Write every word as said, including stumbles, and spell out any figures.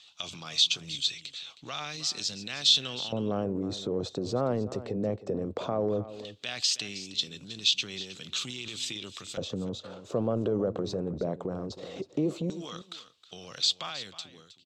of Maestro Music. Rise is a national online resource designed to connect and empower backstage and administrative and creative theater professionals from underrepresented backgrounds. If you work or aspire to work